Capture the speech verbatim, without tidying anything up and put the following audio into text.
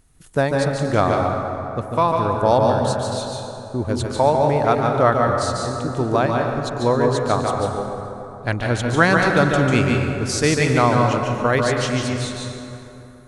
Thanks unto God, the Father of all mercies, who has called me out of darkness into the light of his glorious gospel, and has granted unto me the saving knowledge of Christ Jesus.